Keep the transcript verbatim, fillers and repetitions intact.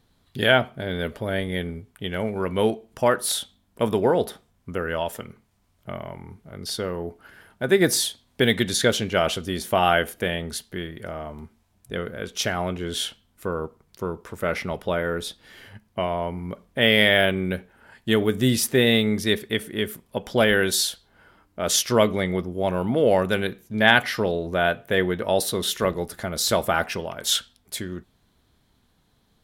Yeah, and they're playing in, you know, remote parts of the world very often. Um, and so I think it's been a good discussion, Josh, of these five things be um, you know, as challenges for for professional players. Um, and, you know, with these things, if if, if a player's uh, struggling with one or more, then it's natural that they would also struggle to kind of self-actualize, to